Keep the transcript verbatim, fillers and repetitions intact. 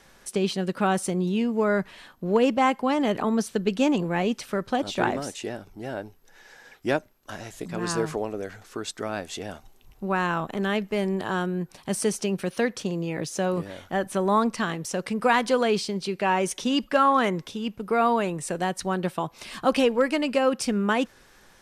Station of the Cross, and you were way back when at almost the beginning, right, for pledge uh, drives? Pretty much, yeah, yeah. Yep, I think wow. I was there for one of their first drives, yeah. Wow, and I've been um, assisting for thirteen years, so yeah. that's a long time. So congratulations, you guys. Keep going, keep growing. So that's wonderful. Okay, we're going to go to Mike.